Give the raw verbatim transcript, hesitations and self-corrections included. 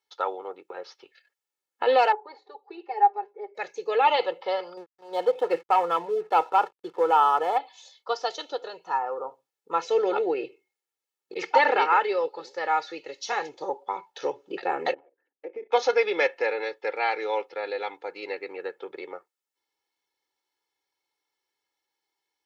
sta uno di questi. Allora, questo qui che era part- è particolare perché mi ha detto che fa una muta particolare, costa centotrenta euro, ma solo lui. Il terrario costerà sui trecento o quattro, dipende. E che cosa devi mettere nel terrario oltre alle lampadine che mi hai detto prima?